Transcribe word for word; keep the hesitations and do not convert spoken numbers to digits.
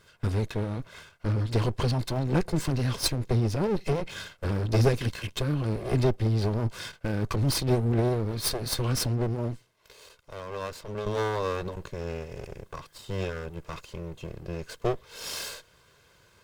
avec euh, euh, des représentants de la Confédération paysanne et euh, des agriculteurs et des paysans. Euh, comment s'est déroulé euh, ce, ce rassemblement ? Alors le rassemblement euh, donc, est parti euh, du parking du, de l'Expo.